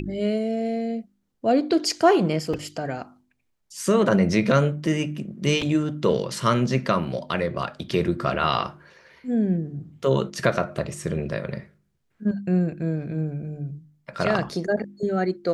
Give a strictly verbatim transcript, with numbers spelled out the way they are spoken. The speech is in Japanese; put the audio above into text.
へえ、割と近いね、そしたら。そうだね、時間的で言うとさんじかんもあれば行けるから、うん。と近かったりするんだよね。うんうんうんうんうん。じゃあ、だから、気軽に割と